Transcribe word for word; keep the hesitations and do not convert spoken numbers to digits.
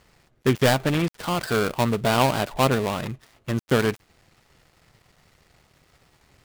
The Japanese caught her on the bow at waterline and started